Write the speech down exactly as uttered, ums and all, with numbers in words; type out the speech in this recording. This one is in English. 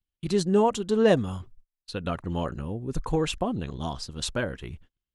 "It is not a dilemma," said Doctor Martineau, with a corresponding loss of asperity.